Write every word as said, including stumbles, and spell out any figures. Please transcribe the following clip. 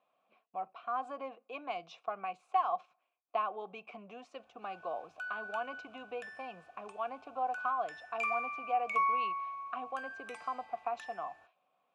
more positive image for myself that will be conducive to my goals. I wanted to do big things. I wanted to go to college. I wanted to get a degree. I wanted to become a professional.